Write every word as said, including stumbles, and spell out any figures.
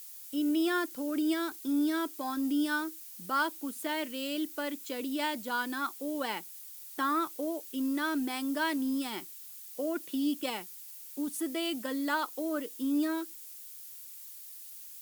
इन्नियां थोह्ड़ियां इ'यां पौंदियां बा कुसै रेल पर चढ़ियै जाना होऐ तां ओह् इन्ना मैंह्गा नी ऐ ओह् ठीक ऐ उसदे गल्ला होर इ'यां